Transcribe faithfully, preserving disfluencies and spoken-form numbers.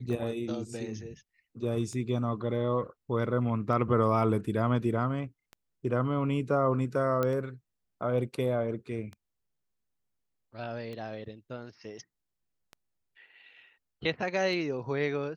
Ya como ahí dos sí, veces. ya ahí sí que no creo poder remontar, pero dale, tírame, tírame, tírame unita, unita, a ver, a ver qué, a ver qué. A ver, a ver, entonces, ¿qué saga de videojuegos